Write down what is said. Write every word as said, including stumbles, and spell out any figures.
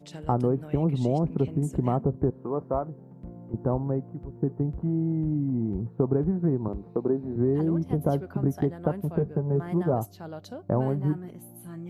à noite tem uns monstros assim que matam as pessoas, sabe? Então meio que você tem que sobreviver, mano. Sobreviver Hallo, e tentar descobrir o que está acontecendo nesse lugar. É onde